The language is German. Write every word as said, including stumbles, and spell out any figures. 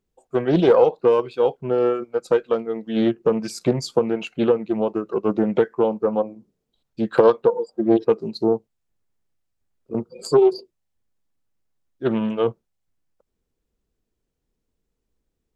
Für Melee auch, da habe ich auch eine, eine Zeit lang irgendwie dann die Skins von den Spielern gemoddet oder den Background, wenn man die Charakter ausgewählt hat und so. Und so ist eben, ne?